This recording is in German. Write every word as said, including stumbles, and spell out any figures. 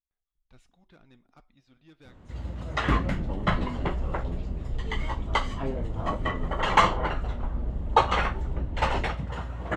Das Gute an dem Abisolierwerkzeug